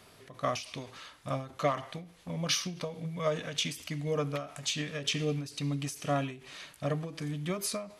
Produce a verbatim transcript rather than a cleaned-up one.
пока что карту маршрута очистки города, очередности магистралей. Работа ведется.